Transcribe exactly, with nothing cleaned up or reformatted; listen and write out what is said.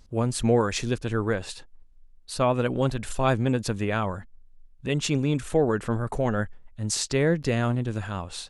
Once more she lifted her wrist, saw that it wanted five minutes of the hour. Then she leaned forward from her corner and stared down into the house.